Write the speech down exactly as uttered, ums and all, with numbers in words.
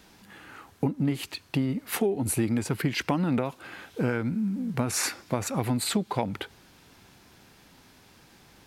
und nicht die vor uns liegen. Das ist ja viel spannender, was, was auf uns zukommt.